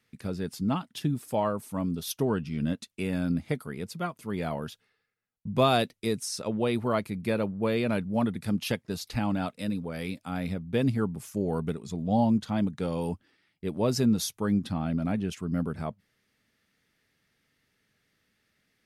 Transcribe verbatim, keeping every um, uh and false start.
because it's not too far from the storage unit in Hickory. It's about three hours, but it's a way where I could get away, and I'd wanted to come check this town out anyway. I have been here before, but it was a long time ago. It was in the springtime, and I just remembered how